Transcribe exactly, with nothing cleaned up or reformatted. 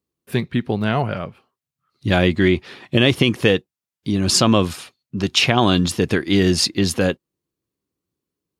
think people now have. Yeah, I agree. And I think that, you know, some of the challenge that there is, is that